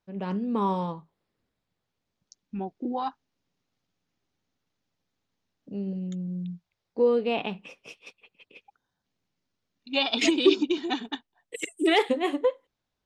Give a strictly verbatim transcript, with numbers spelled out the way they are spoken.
Con đoán mò. Mò cua. Ừm, cua ghẹ. Ghẹ gì?